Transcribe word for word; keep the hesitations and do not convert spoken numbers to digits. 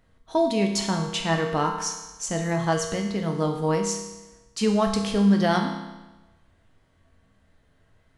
"Hold your tongue, chatterbox," said her husband in a low voice. "Do you want to kill Madame?"